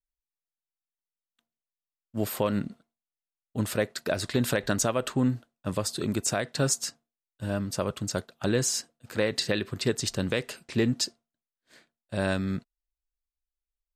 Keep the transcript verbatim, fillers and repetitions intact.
wovon und fragt, also Clint fragt dann Savathun, was du ihm gezeigt hast. Ähm, Savathun sagt alles. Kräht teleportiert sich dann weg. Clint ähm,